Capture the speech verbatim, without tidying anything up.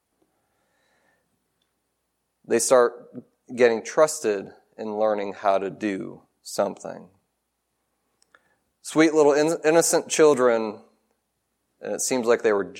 They start getting trusted in learning how to do something. Sweet little innocent children, and it seems like they were